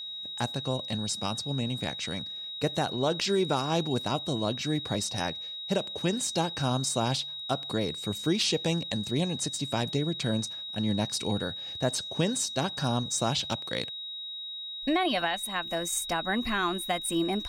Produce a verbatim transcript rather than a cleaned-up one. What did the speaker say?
ethical, and responsible manufacturing. Get that luxury vibe without the luxury price tag. Hit up quince.com slash upgrade for free shipping and three sixty-five day returns on your next order. That's quince.com slash upgrade. Many of us have those stubborn pounds that seem impossible